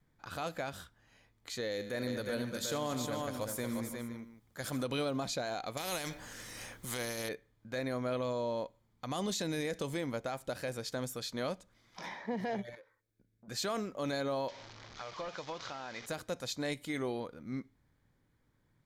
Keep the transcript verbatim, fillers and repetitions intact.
אחר כך, כשדני מדבר עם דשון, והם עושים, ככה מדברים על מה שעבר להם, ודני אומר לו, אמרנו שנהיה טובים, ואתה אהבת אחרי זה שתים עשרה שניות. דשון עונה לו, אבל כל הכבוד לך, ניצחת את השני כאילו,